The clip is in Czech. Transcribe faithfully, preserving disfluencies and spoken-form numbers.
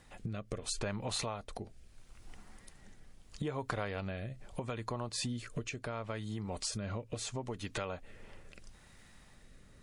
na prostém oslátku. Jeho krajané o Velikonocích očekávají mocného osvoboditele.